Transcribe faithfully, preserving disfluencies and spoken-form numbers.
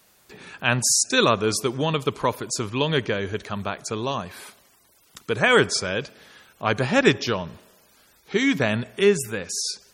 and still others that one of the prophets of long ago had come back to life. But Herod said, I beheaded John. Who then is this